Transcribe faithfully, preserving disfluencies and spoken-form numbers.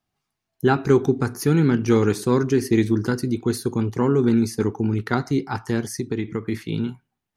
La preoccupazione maggiore sorge se i risultati di questo controllo venissero comunicati a terzi per i propri fini.